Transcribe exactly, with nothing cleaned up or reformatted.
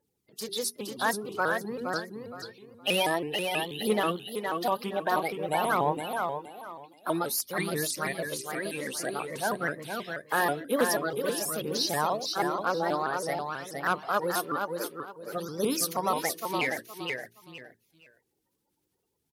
to just be unburdened and, and you know, you know, talking about it now, now, almost three years later, three years in October, um, it was a releasing show. I realized that I was released from all that fear, fear, fear.